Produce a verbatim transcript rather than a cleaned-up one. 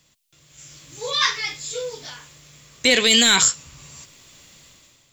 Первый нах!